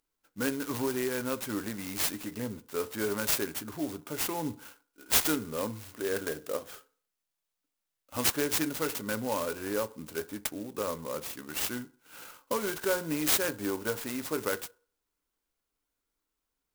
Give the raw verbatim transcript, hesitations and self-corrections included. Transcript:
men hvor jeg naturligvis ikke glemte å gjøre meg selv til hovedperson, stundom ble jeg ledd av. Han skrev sine første memoarer i atten trettito, da han var tjuesju, og utga en ny selvbiografi for hvert